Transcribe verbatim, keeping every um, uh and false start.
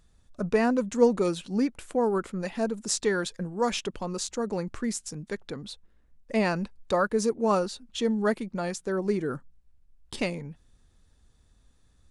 A band of Drilgos leaped forward from the head of the stairs and rushed upon the struggling priests and victims. And, dark as it was, Jim recognized their leader, Cain.